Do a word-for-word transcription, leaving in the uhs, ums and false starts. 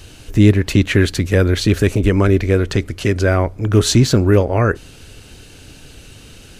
theater teachers together, see if they can get money together, take the kids out and go see some real art.